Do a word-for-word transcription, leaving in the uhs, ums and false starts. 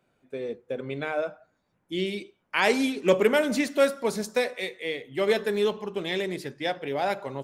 terminada. Y ahí, lo primero, insisto, es, pues, este, eh, eh, yo había tenido oportunidad en la iniciativa privada, conozco